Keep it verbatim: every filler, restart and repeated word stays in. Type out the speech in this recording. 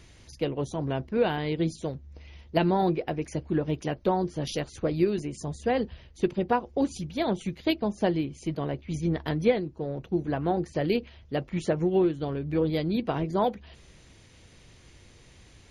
parce qu'elle ressemble un peu à un hérisson. La mangue, avec sa couleur éclatante, sa chair soyeuse et sensuelle, se prépare aussi bien en sucré qu'en salé. C'est dans la cuisine indienne qu'on trouve la mangue salée la plus savoureuse, dans le biryani par exemple.